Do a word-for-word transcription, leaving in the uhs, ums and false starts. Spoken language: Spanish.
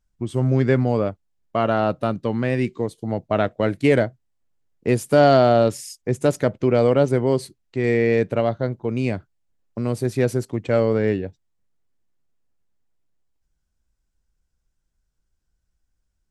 puso muy de moda para tanto médicos como para cualquiera. Estas, estas capturadoras de voz que trabajan con I A. No sé si has escuchado de ellas.